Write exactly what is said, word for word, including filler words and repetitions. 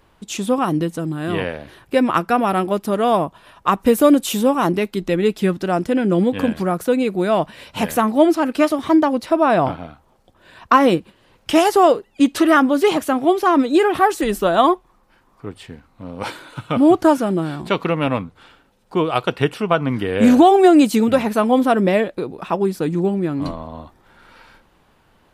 취소가 안 됐잖아요. 예. 그러니까 아까 말한 것처럼 앞에서는 취소가 안 됐기 때문에 기업들한테는 너무 큰 예. 불확성이고요. 핵산 검사를 계속 한다고 쳐봐요. 아하. 아니 계속 이틀에 한 번씩 핵산 검사하면 일을 할 수 있어요? 그렇지. 어. 못 하잖아요. 자 그러면은 그 아까 대출 받는 게 육억 명이 지금도 음. 핵산 검사를 매일 하고 있어요. 육억 명이. 어.